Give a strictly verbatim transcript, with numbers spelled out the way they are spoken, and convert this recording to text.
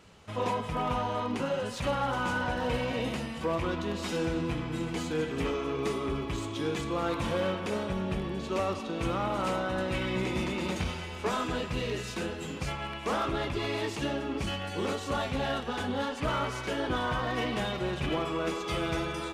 Fall from the sky, from a distance it looks just like heaven's lost an eye. From a distance, from a distance, looks like heaven has lost an eye. Now there's one last chance